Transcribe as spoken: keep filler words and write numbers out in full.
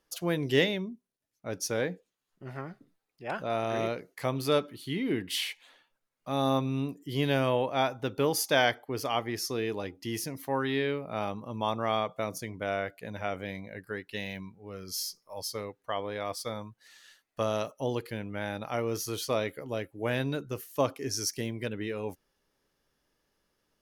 win game, I'd say. Mm-hmm. Yeah. Uh, comes up huge. Um, you know, uh, the Bill stack was obviously like decent for you. Um, Amon-Ra bouncing back and having a great game was also probably awesome. But Olakun, man, I was just like, like, when the fuck is this game going to be over?